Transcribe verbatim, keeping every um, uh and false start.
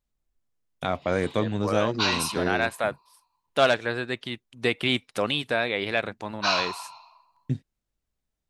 Aparte de que todo el Te mundo sabe puedo eso, mencionar entonces, hasta todas las clases de, cri- de kriptonita, y ahí se la respondo una vez.